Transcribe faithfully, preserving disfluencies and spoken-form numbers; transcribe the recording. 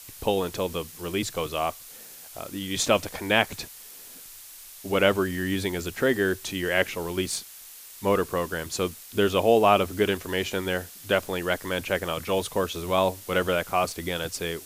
pull until the release goes off. Uh, you still have to connect whatever you're using as a trigger to your actual release motor program. So there's a whole lot of good information in there. Definitely recommend checking out Joel's course as well. Whatever that costs, again, I'd say